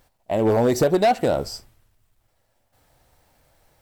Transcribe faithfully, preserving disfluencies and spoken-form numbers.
and it was only accepted in Ashkenaz.